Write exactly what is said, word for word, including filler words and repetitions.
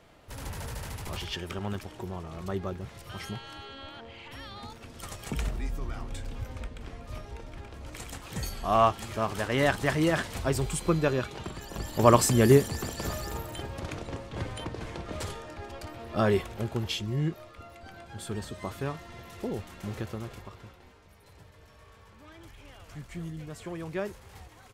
Oh, j'ai tiré vraiment n'importe comment là, my bad, hein, franchement. Ah, putain, derrière, derrière. Ah, ils ont tous spawn derrière. On va leur signaler. Allez, on continue. On se laisse pas faire. Oh, mon katana qui est par terre. Plus qu'une élimination et on gagne.